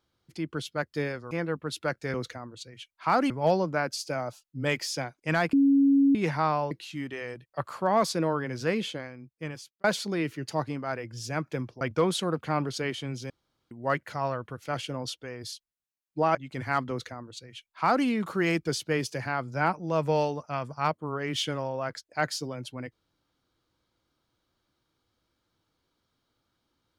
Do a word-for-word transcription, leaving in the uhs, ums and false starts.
safety perspective or candor perspective, those conversations. How do you, all of that stuff make sense? And I can see how executed across an organization, and especially if you're talking about exempt employees, like those sort of conversations in white collar professional space, you can have those conversations. How do you create the space to have that level of operational ex- excellence when it